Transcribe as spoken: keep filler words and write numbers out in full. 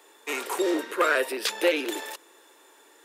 Cool prizes daily.